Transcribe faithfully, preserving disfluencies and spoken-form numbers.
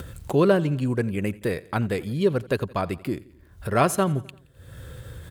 கோலாலிங்கியுடன் இணைத்த அந்த ஈய வர்த்தக பாதைக்கு இராசா முக்கிய